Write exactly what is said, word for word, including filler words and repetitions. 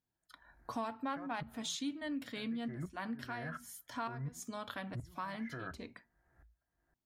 Kortmann war in verschiedenen Gremien des Landkreistages Nordrhein-Westfalen tätig.